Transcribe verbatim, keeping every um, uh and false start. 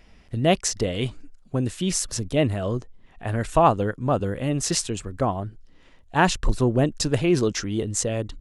The next day, when the feast was again held, and her father, mother, and sisters were gone, Ashpuzzle went to the hazel tree and said,